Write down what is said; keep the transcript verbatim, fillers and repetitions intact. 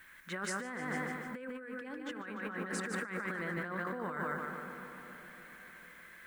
Just then, they were again joined by Mister Franklin and Belcour.